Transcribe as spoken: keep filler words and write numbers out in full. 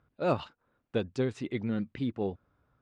Ugh, the dirty, ignorant people.